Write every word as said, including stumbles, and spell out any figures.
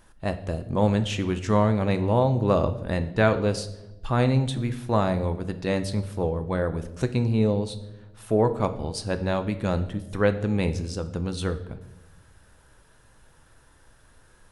At that moment she was drawing on a long glove, and doubtless pining to be flying over the dancing floor where, with clicking heels, four couples had now begun to thread the mazes of the mazurka.